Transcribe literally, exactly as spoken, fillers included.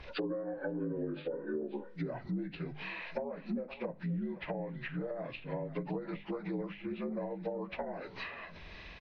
For now, I'm gonna always fight you over. Yeah, me too. Alright, next up, Utah Jazz, uh, the greatest regular season of our time.